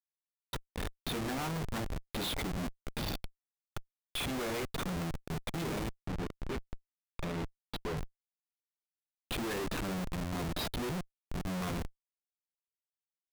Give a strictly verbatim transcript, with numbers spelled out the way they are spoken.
So now I'm going to distribute two a times two a squared. two a times minus three minus